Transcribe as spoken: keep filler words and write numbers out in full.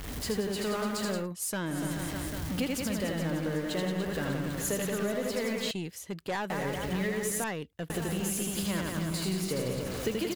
To the Toronto Sun, Gittsmeden member Jen Wickham said hereditary chiefs had gathered near the site of the B C camp on Tuesday. The